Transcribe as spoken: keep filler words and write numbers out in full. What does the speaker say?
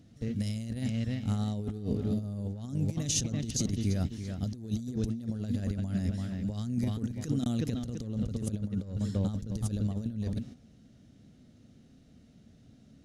നേരെ ആ ഒരു ഒരു വാങ്കിനെ ശ്രദ്ധിച്ചിരിക്കുക. അത് വലിയ പുണ്യമുള്ള കാര്യമാണ്. വാങ്ക് കൊടുക്കുന്ന ആൾക്ക് എത്രത്തോളം പ്രതിഫലമുണ്ടോ ആ പ്രതിഫലം അവനും ലഭിക്കും.